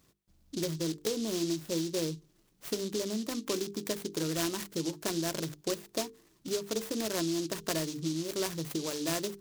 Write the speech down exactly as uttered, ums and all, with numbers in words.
Desde el M N G I B se implementan políticas y programas que buscan dar respuesta y ofrecen herramientas para disminuir las desigualdades